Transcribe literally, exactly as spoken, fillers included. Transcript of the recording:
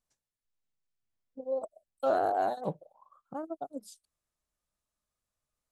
Ah, what?